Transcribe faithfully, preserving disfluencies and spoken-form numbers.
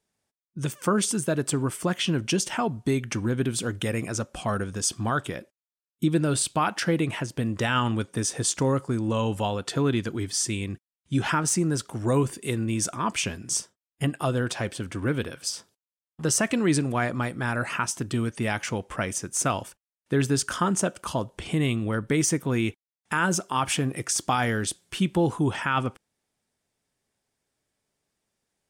The first is that it's a reflection of just how big derivatives are getting as a part of this market. Even though spot trading has been down with this historically low volatility that we've seen, you have seen this growth in these options and other types of derivatives. The second reason why it might matter has to do with the actual price itself. There's this concept called pinning, where basically as option expires, people who have a